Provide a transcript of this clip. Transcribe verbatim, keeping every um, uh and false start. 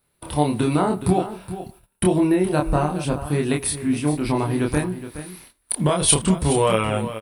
trente demain pour tourner la page après l'exclusion de Jean-Marie Le Pen ? Bah, surtout pour, euh,